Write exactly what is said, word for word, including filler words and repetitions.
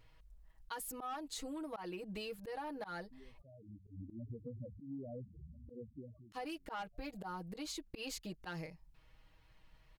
ਅਸਮਾਨ ਛੂਹਣ ਵਾਲੇ ਦੇਵਦਰਾਂ ਨਾਲ ਹਰੀ ਕਾਰਪੇਟ ਦਾ ਦ੍ਰਿਸ਼ ਪੇਸ਼ ਕੀਤਾ ਹੈ।